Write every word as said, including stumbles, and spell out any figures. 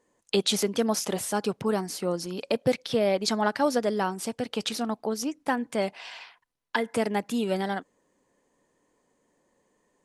e ci sentiamo stressati oppure ansiosi è perché, diciamo, la causa dell'ansia è perché ci sono così tante alternative nella